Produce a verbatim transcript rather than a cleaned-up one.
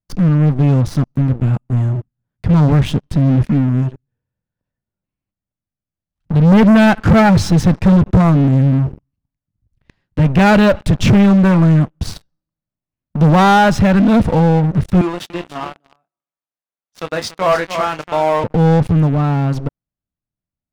It's going to reveal something about them. Come on, worship team, if you would. The midnight crisis had come upon them. They got up to trim their lamps. The wise had enough oil, the foolish did not. So they started trying to borrow oil from the wise, but